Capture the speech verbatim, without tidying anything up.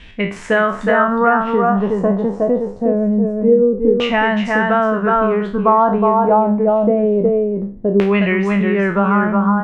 Itself down rushes into such a such a turn, and still to chance above appears the body of yonder shade that winters here behind.